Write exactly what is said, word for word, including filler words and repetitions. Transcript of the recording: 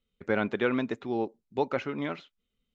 pero anteriormente estuvo Boca Juniors,